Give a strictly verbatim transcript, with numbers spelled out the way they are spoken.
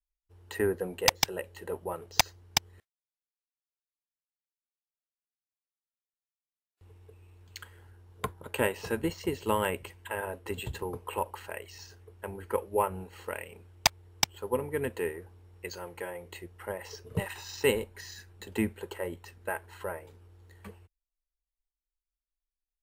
two of them get selected at once. Okay, so this is like our digital clock face, and we've got one frame. So what I'm going to do is I'm going to press F six to duplicate that frame.